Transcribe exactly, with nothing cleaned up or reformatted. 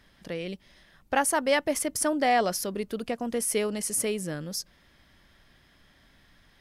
contra ele, para saber a percepção dela sobre tudo que aconteceu nesses seis anos.